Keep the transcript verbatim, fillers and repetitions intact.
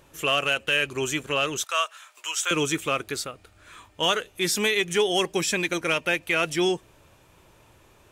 Flower रहता है, रोजी फ्लावर, उसका दूसरे रोजी फ्लावर के साथ। और इसमें एक जो और क्वेश्चन निकल कर आता है, क्या जो